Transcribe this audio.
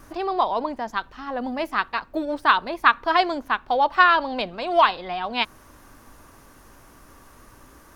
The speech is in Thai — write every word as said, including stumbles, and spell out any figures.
ที่มึงบอกว่ามึงจะซักผ้าแล้วมึงไม่ซักอะกูอุตส่าห์ไม่ซักเพื่อให้มึงซักเพราะว่าผ้ามึงเหม็นไม่ไหวแล้วไง